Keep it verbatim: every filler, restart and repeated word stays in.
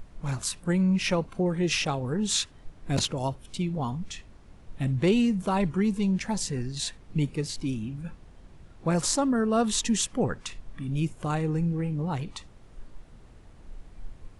while spring shall pour his showers, as oft he wont, and bathe thy breathing tresses, meekest eve, while summer loves to sport beneath thy lingering light.